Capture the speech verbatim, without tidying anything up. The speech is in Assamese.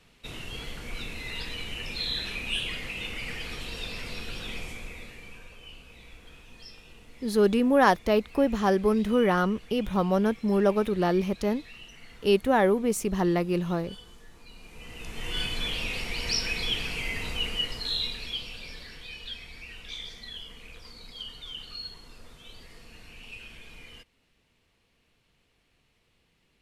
যদি মোৰ আটাইতকৈ ভাল বন্ধু ৰাম এই ভ্ৰমণত মোৰ লগত ওলালহেঁতেন, এইটো আৰু বেছি ভাল লাগিল হয়।